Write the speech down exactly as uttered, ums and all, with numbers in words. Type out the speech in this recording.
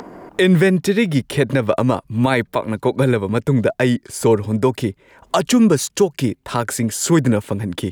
ꯏꯟꯚꯦꯟꯇꯔꯤꯒꯤ ꯈꯦꯠꯅꯕ ꯑꯃ ꯃꯥꯏ ꯄꯥꯛꯅ ꯀꯣꯛꯍꯜꯂꯕ ꯃꯇꯨꯡꯗ ꯑꯩ ꯁꯣꯔ ꯍꯣꯟꯗꯣꯛꯈꯤ꯫ ꯑꯆꯨꯝꯕ ꯁ꯭ꯇꯣꯛꯀꯤ ꯊꯥꯛꯁꯤꯡ ꯁꯣꯏꯗꯅ ꯐꯪꯍꯟꯈꯤ꯫